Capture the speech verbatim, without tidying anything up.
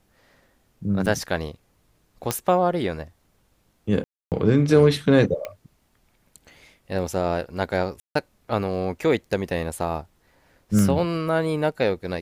まあうん。確かに。コスパ悪いよね。いや、全然美味しくないから。いやでもさ、なんか、さ、あのー今日言ったみたいなさ、そうん。んなに仲良くない